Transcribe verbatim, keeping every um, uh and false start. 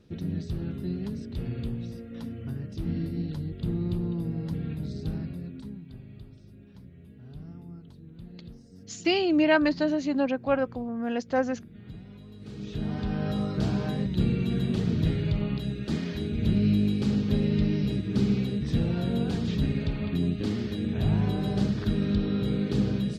To surface curves, my tipos, I had to race, I want to race. Sí, mira, me estás haciendo recuerdo como me lo estás des-